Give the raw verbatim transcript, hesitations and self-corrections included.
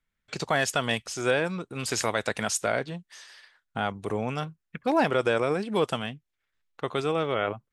Que tu conhece também, que quiser, não sei se ela vai estar aqui na cidade, a Bruna. E tu lembra dela, ela é de boa também. Qualquer coisa eu levo ela.